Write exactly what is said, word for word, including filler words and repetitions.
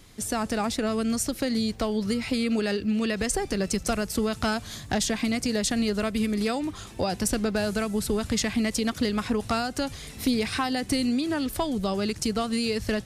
الساعة العاشرة والنصف لتوضيح الملابسات التي اضطرت سواق الشاحنات إلى شن إضرابهم اليوم. وتسبب إضراب سواق شاحنة نقل المحروقات في حالة من الفوضى والاكتظاظ إثر